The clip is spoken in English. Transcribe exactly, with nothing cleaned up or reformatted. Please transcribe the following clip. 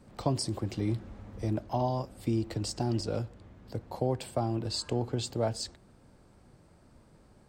Consequently, in R v Constanza, the court found a stalker's threats